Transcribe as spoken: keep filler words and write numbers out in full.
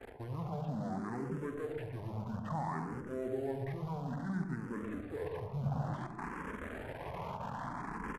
Time, although I'm generally anything but successful.